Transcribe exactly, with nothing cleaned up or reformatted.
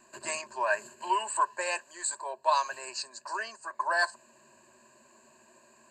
Gameplay. Blue for bad musical abominations. Green for graphic.